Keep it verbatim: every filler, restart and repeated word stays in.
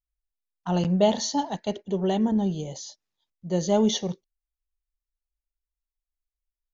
A la inversa aquest problema no hi és: deseu i sortiu.